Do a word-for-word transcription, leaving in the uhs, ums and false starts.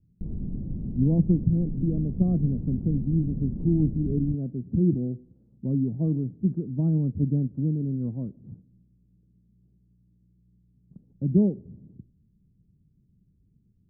You also can't be a misogynist and think Jesus is cool with you eating at this table while you harbor secret violence against women in your heart. Adults,